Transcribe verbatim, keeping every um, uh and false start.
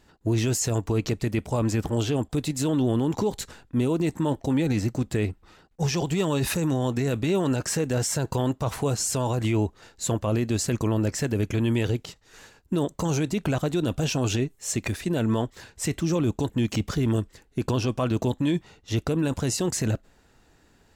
Oui, je sais, on pourrait capter des programmes étrangers en petites ondes ou en ondes courtes, mais honnêtement, combien les écouter ? Aujourd'hui, en F M ou en D A B, on accède à cinquante, parfois cent radios, sans parler de celles que l'on accède avec le numérique. Non, quand je dis que la radio n'a pas changé, c'est que finalement, c'est toujours le contenu qui prime. Et quand je parle de contenu, j'ai comme l'impression que c'est la